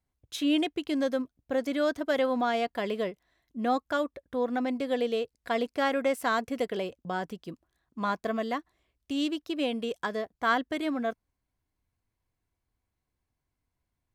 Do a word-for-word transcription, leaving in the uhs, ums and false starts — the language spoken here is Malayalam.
ക്ഷീണിപ്പിക്കുന്നതും പ്രതിരോധപരവുമായ കളികൾ നോക്കൌട്ട് ടൂർണമെന്റുകളിലെ കളിക്കാരുടെ സാധ്യതകളെ ബാധിക്കും, മാത്രമല്ല ടിവിക്ക് വേണ്ടി അത് താൽപര്യമുണർത്തുന്ന